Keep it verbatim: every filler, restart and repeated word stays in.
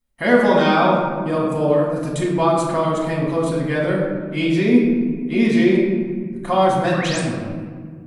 Careful now, yelled Fuller as the two box cars came closer together. Easy, easy. The cars met gently.